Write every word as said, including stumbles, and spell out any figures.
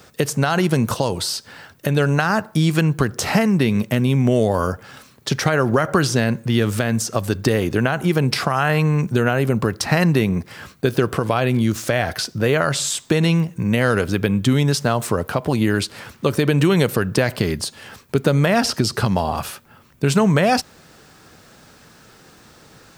It's not even close. And they're not even pretending anymore to try to represent the events of the day. They're not even trying, they're not even pretending that they're providing you facts. They are spinning narratives. They've been doing this now for a couple years. Look, they've been doing it for decades, but the mask has come off. There's no mask.